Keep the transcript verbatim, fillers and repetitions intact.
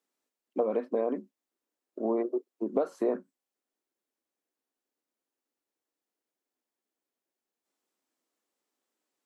لو عرفنا يعني، وبس يعني.